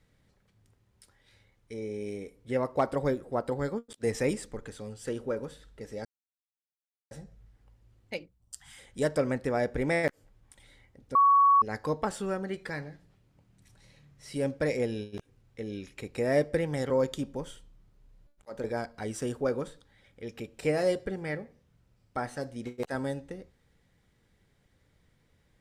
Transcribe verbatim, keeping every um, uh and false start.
Eh, lleva cuatro, jue cuatro juegos de seis, porque son seis juegos que se hacen. Sí. Y actualmente va de primero. Entonces, la Copa Sudamericana, siempre el, el que queda de primero equipos, hay seis juegos, el que queda de primero pasa directamente